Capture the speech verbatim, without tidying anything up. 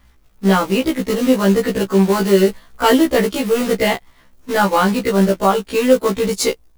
நான் வீட்டுக்கு திரும்பி வந்துகிட்டு இருக்கும் போது கல்லு தடுக்கி விழுந்துட்டேன். நான் வாங்கிட்டு வந்த பால் கீழே கொட்டிடுச்சு.